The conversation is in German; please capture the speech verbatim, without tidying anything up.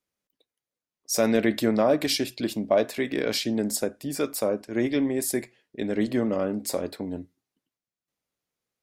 Seine regionalgeschichtlichen Beiträge erschienen seit dieser Zeit regelmäßig in regionalen Zeitungen.